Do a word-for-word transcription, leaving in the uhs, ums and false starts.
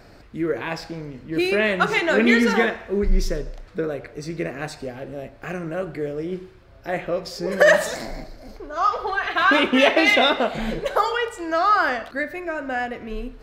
You were asking your he, friends. Okay, no, when here's he was a, gonna, what you said. They're like, is he going to ask you out? And you're like, I don't know, girly. I hope soon. That's not what happened. Yes, huh? No, it's not. Griffin got mad at me